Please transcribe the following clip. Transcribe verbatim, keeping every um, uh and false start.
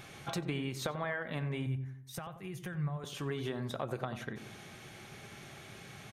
to be somewhere in the southeasternmost regions of the country.